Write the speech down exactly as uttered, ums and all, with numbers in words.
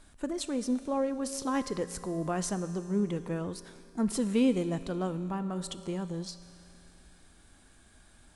For this reason, Florrie was slighted at school by some of the ruder girls, and severely left alone by most of the others.